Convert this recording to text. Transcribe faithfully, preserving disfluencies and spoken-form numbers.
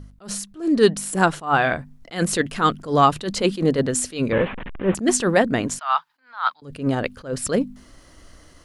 "A splendid sapphire," answered Count Golofta, taking it in his finger, as Mister Redmayne saw, not looking at it closely.